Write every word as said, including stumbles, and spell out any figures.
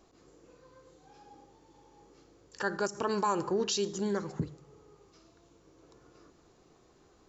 как газпромбанк лучше иди нахуй